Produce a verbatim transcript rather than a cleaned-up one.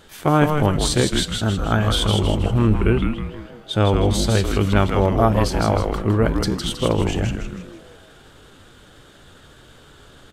five point six and I S O one hundred. So we'll say, for example, that is our correct exposure.